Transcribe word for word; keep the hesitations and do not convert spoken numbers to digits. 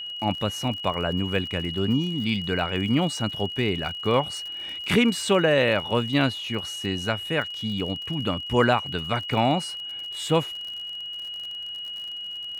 en passant par la Nouvelle-Calédonie, l'île de la Réunion, Saint-Tropez et la Corse. Crime solaire revient sur ces affaires qui ont tout d'un polar de vacances, sauf